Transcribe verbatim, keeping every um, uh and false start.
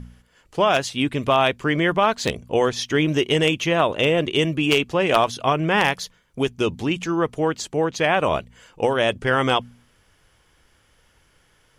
Plus, you can buy Premier Boxing or stream the N H L and N B A playoffs on Max with the Bleacher Report Sports add-on or at Paramount.